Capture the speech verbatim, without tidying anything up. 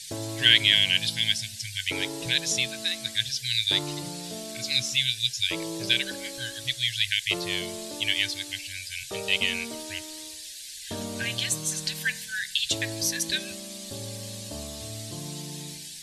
dragging out, and I just found myself at some point being like, can I just see the thing? Like, I just want to, like, I just want to see what it looks like. Does that ever come up, or are people usually happy to, you know, answer the questions and, and dig in up front? I guess this is different for each ecosystem.